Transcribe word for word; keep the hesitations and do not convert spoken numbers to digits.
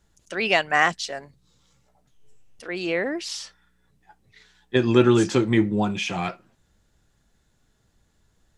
three gun match in three years. It literally took me one shot.